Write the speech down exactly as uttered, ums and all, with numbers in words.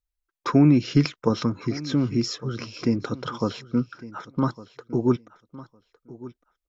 Түүний хэл болон хэлцүүн хэлсвэрлэлийн тодорхойлолт нь автомат өгүүлбэр.